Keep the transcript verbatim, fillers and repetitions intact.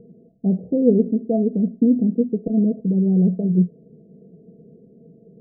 Après, si ça avec un SMIC, on peut se permettre d'aller à la salle de